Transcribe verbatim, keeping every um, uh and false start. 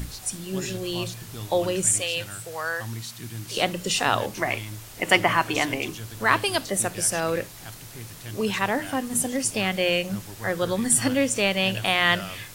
It's usually always saved for the end of the show. Right. It's like the happy ending. Wrapping up this episode, we had our fun misunderstanding, our little misunderstanding, and